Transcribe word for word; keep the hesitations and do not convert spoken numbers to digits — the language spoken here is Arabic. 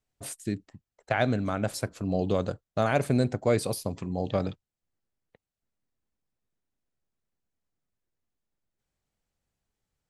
تتعامل مع نفسك في الموضوع ده؟ انا عارف ان انت كويس اصلا في الموضوع ده.